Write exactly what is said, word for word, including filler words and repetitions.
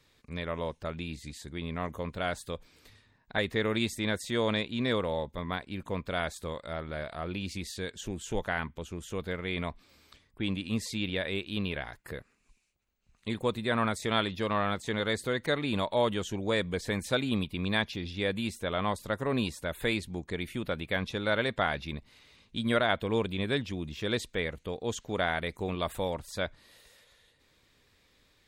nella lotta all'ISIS, quindi non il contrasto ai terroristi in azione in Europa, ma il contrasto al, all'ISIS sul suo campo, sul suo terreno, quindi in Siria e in Iraq. Il quotidiano nazionale Il Giorno della Nazione, Il Resto del Carlino, odio sul web senza limiti, minacce jihadiste alla nostra cronista, Facebook rifiuta di cancellare le pagine, ignorato l'ordine del giudice, l'esperto oscurare con la forza.